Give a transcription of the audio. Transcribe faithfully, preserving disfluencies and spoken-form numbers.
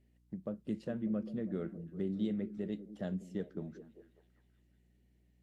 Bak geçen bir makine gördüm. Belli yemekleri kendisi yapıyormuş.